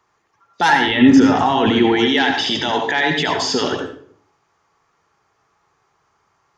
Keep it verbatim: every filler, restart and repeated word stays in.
扮演者奥利维亚提到该角色